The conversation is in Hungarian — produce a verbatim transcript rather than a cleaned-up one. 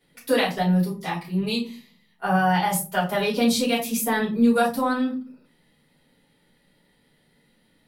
töretlenül tudták vinni uh, ezt a tevékenységet, hiszen nyugaton